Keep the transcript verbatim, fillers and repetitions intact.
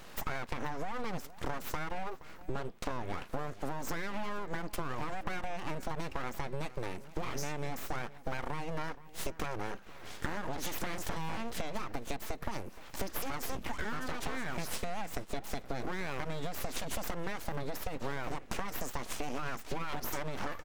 Performance Rosario Montoya. Rosario Montoya. Everybody in Flamenco has that nickname. Yes. Her name is uh, La Reina Gitana. Oh, well, she stands for yeah, the Gypsy Queen. The Gypsy Queen. Oh, she is a Gypsy Queen. Wow. I mean, just, she, she's a mess. I mean, you see well, the prices that she has. Wow. I mean, her